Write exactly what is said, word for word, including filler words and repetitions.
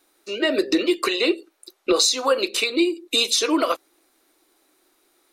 Tenna medden ikelli neɣ siwa nekkini i yettrun ɣef